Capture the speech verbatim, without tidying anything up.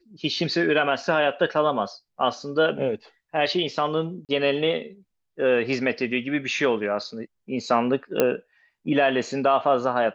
hiç kimse üremezse hayatta kalamaz. Aslında evet. her şey insanlığın geneline e, hizmet ediyor gibi bir şey oluyor aslında. İnsanlık e, ilerlesin, daha fazla hayat